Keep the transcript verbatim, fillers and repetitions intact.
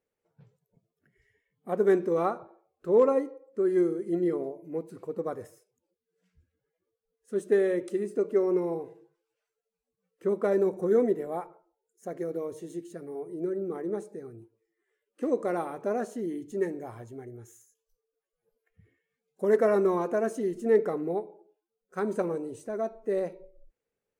アドベントは到来という意味を持つ言葉です。そしてキリスト教の教会の暦では、先ほど司祭者の祈りにもありましたように、今日から新しい一年が始まります。これからの新しい一年間も神様に従って